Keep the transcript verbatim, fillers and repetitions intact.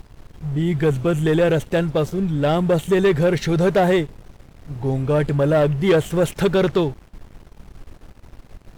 मी गजबजलेल्या रस्त्यांपासून लांब असलेले घर शोधत आहे. गोंगाट मला अगदी अस्वस्थ करतो.